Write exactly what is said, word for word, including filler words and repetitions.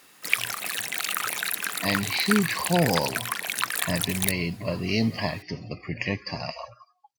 and a huge hole had been made by the impact of the projectile.